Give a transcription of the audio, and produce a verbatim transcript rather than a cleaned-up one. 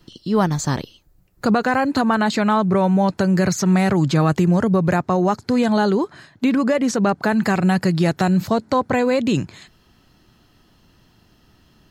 Yuwanasari. Kebakaran Taman Nasional Bromo Tengger Semeru, Jawa Timur beberapa waktu yang lalu diduga disebabkan karena kegiatan foto prewedding